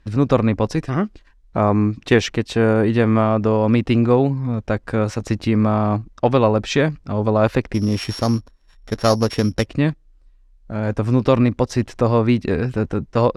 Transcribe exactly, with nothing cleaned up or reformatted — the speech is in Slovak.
vnútorný pocit. Uh-huh. Um, tiež keď uh, idem uh, do meetingov, uh, tak uh, sa cítim uh, oveľa lepšie a oveľa efektívnejší som, keď sa oblečiem pekne. Uh, je to vnútorný pocit toho, toho,